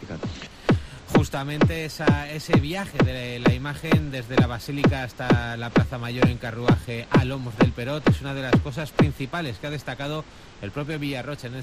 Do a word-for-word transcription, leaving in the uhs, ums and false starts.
Justamente esa, ese viaje de la imagen desde la Basílica hasta la Plaza Mayor en carruaje a lomos del Perot es una de las cosas principales que ha destacado el propio Villarroch en